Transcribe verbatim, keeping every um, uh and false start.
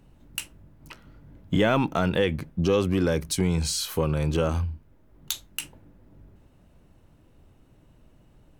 Yam and egg just be like twins for Naija.